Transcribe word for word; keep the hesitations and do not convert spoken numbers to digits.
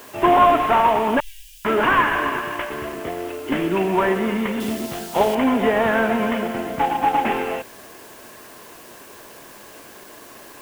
多少男子汉一路为红颜。